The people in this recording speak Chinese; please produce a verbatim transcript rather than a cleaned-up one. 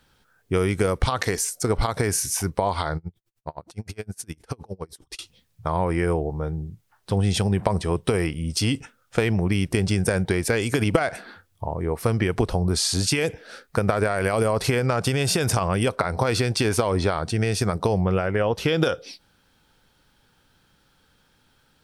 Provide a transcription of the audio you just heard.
有一个 podcast， 这个 podcast 是包含哦，今天是以特攻为主题，然后也有我们中信兄弟棒球队以及非牡蛎电竞战队在一个礼拜哦，有分别不同的时间跟大家来聊聊天。那今天现场啊，要赶快先介绍一下，今天现场跟我们来聊天的